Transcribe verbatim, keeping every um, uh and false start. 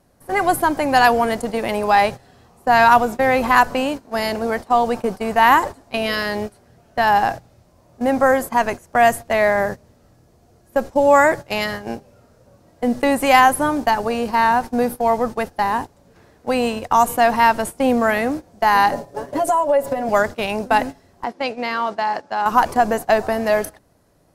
And it was something that I wanted to do anyway. So I was very happy when we were told we could do that, and the members have expressed their support and enthusiasm that we have moved forward with that. We also have a steam room that has always been working, but I think now that the hot tub is open, there's